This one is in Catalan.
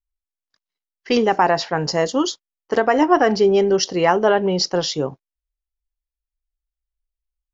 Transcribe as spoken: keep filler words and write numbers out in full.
Fill de pares francesos, treballava d'enginyer industrial de l'administració.